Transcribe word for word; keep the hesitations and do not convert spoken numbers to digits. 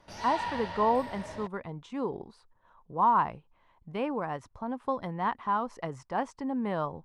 As for the gold and silver and jewels, why, they were as plentiful in that house as dust in a mill,